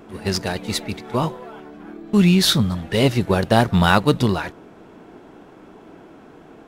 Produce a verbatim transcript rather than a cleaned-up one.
do resgate espiritual. Por isso, não deve guardar mágoa do lar.